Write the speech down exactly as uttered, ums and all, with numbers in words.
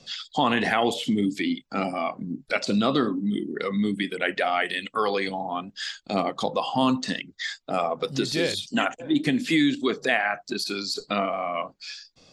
Haunted House movie. Um, that's another movie, a movie that I died in early on uh, called The Haunting. Uh, but this is not to be confused with that. This is uh,